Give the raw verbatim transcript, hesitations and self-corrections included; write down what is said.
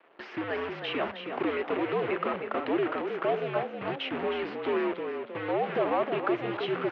Чем? Кроме того домика, который, как сказано, ничего не стоит. Но товар не казничек.